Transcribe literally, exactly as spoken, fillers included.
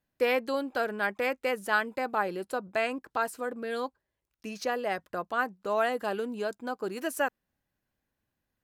ते दोन तरणाटे ते जाणटे बायलेचो बँक पासवर्ड मेळोवंक तिच्या लॅपटॉपांत दोळे घालून यत्न करीत आसात.